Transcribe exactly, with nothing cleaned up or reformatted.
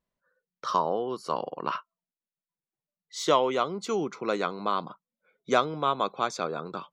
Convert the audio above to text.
逃走了。小羊救出了羊妈妈，羊妈妈夸小羊道：